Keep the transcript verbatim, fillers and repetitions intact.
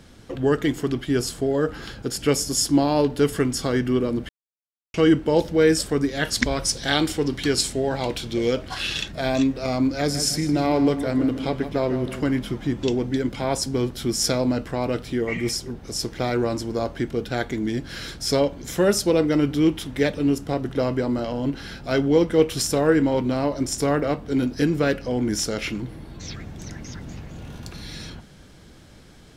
working for the P S four. It's just a small difference how you do it on the P S four. Show you both ways for the Xbox and for the P S four how to do it. And um, as you see now, look, I'm in a public lobby with twenty-two people. It would be impossible to sell my product here or do supply runs without people attacking me. So first, what I'm going to do to get in this public lobby on my own, I will go to story mode now and start up in an invite only session.